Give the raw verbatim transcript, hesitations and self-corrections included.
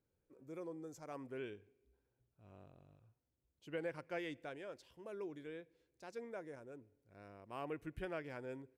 늘어놓는 사람들 아, 주변에 가까이에 있다면 정말로 우리를 짜증나게 하는 아, 마음을 불편하게 하는